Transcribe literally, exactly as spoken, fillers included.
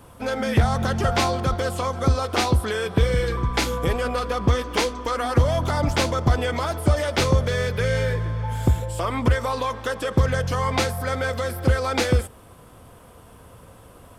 Я кочевал до песок, глотал следы. И не надо быть тут пророком, чтобы понимать суету беды. Сам приволок эти пулечо мыслями, выстрелами.